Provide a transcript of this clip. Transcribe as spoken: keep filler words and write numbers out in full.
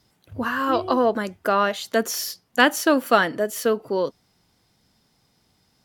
Wow. Oh my gosh. That's that's so fun. That's so cool.